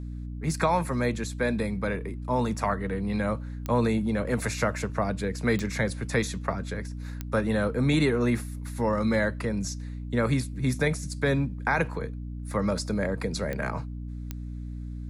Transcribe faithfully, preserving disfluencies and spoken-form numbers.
He's calling for major spending, but it only targeted, you know, only, you know, infrastructure projects, major transportation projects. But, you know, immediately f- for Americans, you know, he's he thinks it's been adequate for most Americans right now.